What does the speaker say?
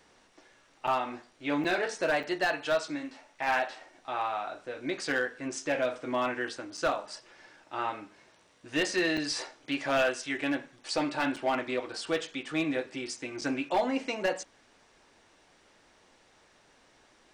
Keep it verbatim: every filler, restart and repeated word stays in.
Um, you'll notice that I did that adjustment at uh, the mixer instead of the monitors themselves. Um, this is because you're going to sometimes want to be able to switch between the, these things, and the only thing that's